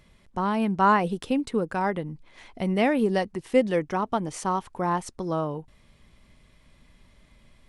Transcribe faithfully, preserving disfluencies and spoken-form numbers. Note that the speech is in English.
By and by he came to a garden, and there he let the fiddler drop on the soft grass below.